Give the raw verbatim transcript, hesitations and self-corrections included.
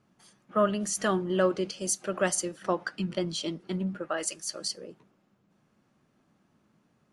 Rolling Stone lauded his progressive folk invention and improvising sorcery.